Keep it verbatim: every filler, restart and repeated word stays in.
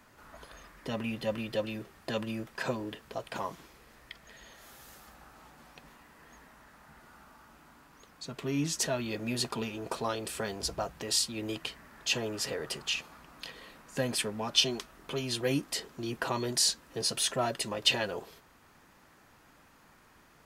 w w w dot w code dot com. So please tell your musically inclined friends about this unique Chinese heritage. Thanks for watching. Please rate, leave comments, and subscribe to my channel.